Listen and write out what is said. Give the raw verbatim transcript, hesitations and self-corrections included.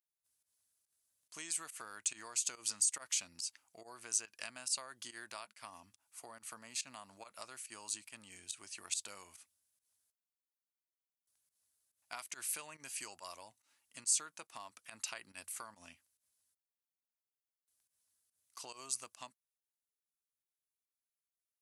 Please refer to your stove's instructions or visit m s r gear dot com for information on what other fuels you can use with your stove. After filling the fuel bottle, insert the pump and tighten it firmly. Close the pump